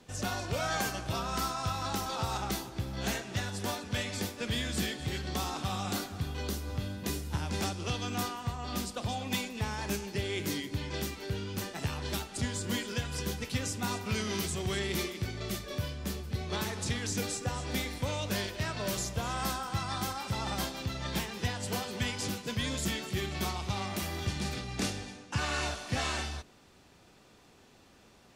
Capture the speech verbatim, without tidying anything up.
It's our world apart, and that's what makes the music hit my heart. I've got loving arms to hold me night and day, and I've got two sweet lips to kiss my blues away. My tears have stopped before they ever start, and that's what makes the music hit my heart.